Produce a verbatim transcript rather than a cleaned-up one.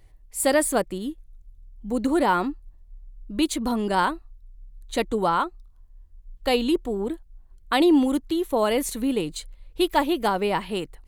सरस्वती, बुधुराम, बिचभंगा, चटुआ, कैलीपूर आणि मूर्ती forest village ही काही गावे आहेत.